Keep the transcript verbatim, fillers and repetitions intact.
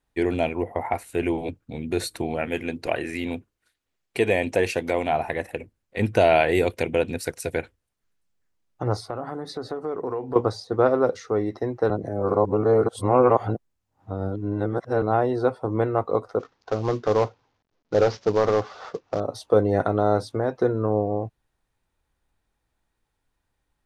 يقولوا لنا نروحوا حفلوا وانبسطوا واعملوا اللي انتوا عايزينه كده يعني. انت يشجعونا على حاجات حلوه. انت ايه اكتر بلد نفسك تسافرها؟ انا الصراحه نفسي اسافر اوروبا، بس بقلق شويتين تلاتة يعني روبليرز مره واحده. ان مثلا عايز افهم منك اكتر طالما انت رحت درست بره في آه، اسبانيا. انا سمعت انه